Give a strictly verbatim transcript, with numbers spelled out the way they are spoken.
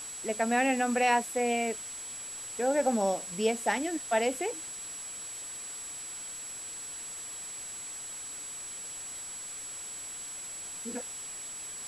Le cambiaron el nombre hace, creo que como diez años, me parece.